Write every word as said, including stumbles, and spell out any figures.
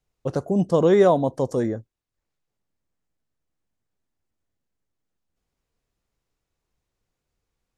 وتكون طرية ومطاطية.